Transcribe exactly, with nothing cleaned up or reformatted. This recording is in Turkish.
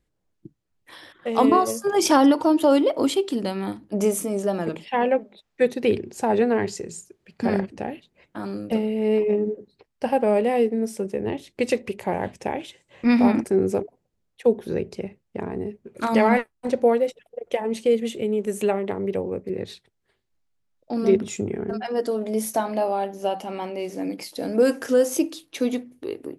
Ama Ee, aslında Sherlock Holmes öyle o şekilde mi? Dizisini izlemedim. Sherlock kötü değil. Sadece narsist bir Hmm, karakter. anladım. Ee, Daha böyle hani nasıl denir? Gıcık bir karakter. Hı hı, Baktığın zaman çok zeki yani. anladım. Ya bence bu arada Sherlock gelmiş geçmiş en iyi dizilerden biri olabilir Onu diye düşünüyorum. evet, o listemde vardı zaten, ben de izlemek istiyorum. Böyle klasik çocuk